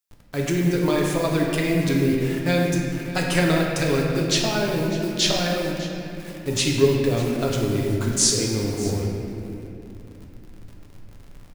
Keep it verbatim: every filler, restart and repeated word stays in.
I dream that my father came to me, and I cannot tell it, the child, the child. And she broke down utterly and could say no more.